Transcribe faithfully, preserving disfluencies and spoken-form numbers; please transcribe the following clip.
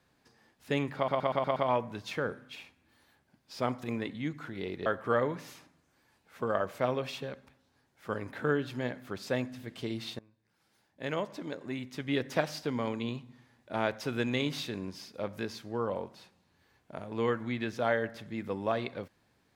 thing called the church, something that you created. Our growth, for our fellowship, for encouragement, for sanctification, and ultimately to be a testimony uh, to the nations of this world. Uh, Lord, we desire to be the light of